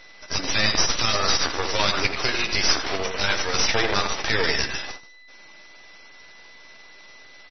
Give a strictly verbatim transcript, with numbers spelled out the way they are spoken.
as advanced funds to provide liquidity support over a three-month period.